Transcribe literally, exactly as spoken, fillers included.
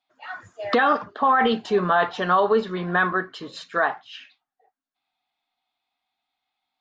Don't party too much and always remember to stretch.